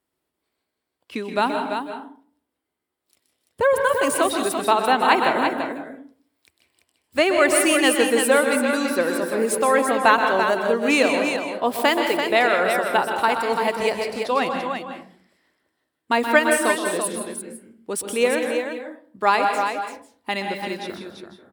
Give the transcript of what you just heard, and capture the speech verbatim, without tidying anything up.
Cuba? There was nothing socialist about them either. They were seen as the deserving losers of a historical battle that the real, authentic bearers of that title had yet to join. My friend's socialism was clear, bright, and in the future.